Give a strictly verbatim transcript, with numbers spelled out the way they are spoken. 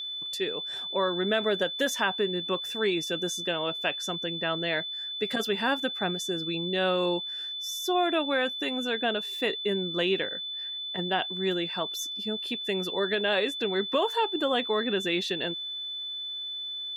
two, or remember that this happened in book three, so this is going to affect something down there. Because we have the premises, we know sort of where things are going to fit in later. And that really helps, you know, keep things organized. And we both happen to like organization. And